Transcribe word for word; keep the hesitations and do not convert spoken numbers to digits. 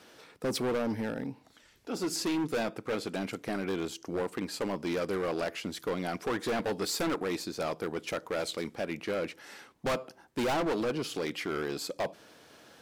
That's what I'm hearing. Does it seem that the presidential candidate is dwarfing some of the other elections going on? For example, the Senate race is out there with Chuck Grassley and Patty Judge, but the Iowa legislature is up.